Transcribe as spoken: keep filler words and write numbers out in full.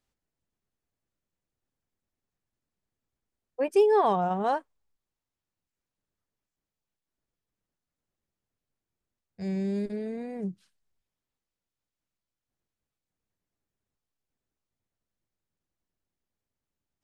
เฮ้ยจริงเหรออืม